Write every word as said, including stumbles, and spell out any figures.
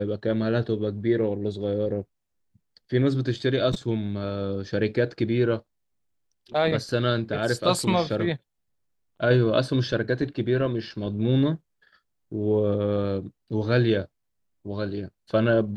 يبقى كام؟ هل هتبقى كبيرة ولا صغيرة؟ في ناس بتشتري أسهم آه، شركات كبيرة. ايوه، بس أنا أنت عارف أسهم بتستثمر الشركة. فيه. أيوة، أسهم الشركات الكبيرة مش مضمونة و... وغالية وغالية. فأنا ب...